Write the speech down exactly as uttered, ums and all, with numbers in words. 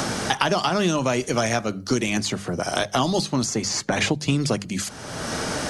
I don't. I don't even know if I if I have a good answer for that. I almost want to say special teams, like if you